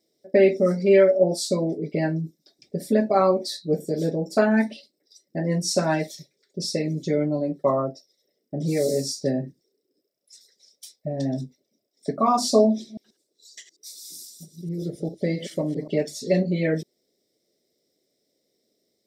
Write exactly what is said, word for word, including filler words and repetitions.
paper. Here also again the flip out with the little tag, and inside the same journaling card. And here is the uh, the castle. Beautiful page from the kit in here.